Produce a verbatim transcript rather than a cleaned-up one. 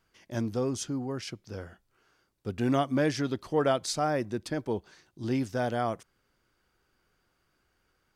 and those who worship there. But do not measure the court outside the temple. Leave that out.